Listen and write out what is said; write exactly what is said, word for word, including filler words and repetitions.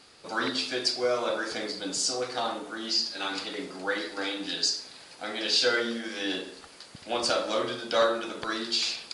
Breech fits well, everything's been silicone greased, and I'm hitting great ranges. I'm going to show you that once I've loaded the dart into the breech,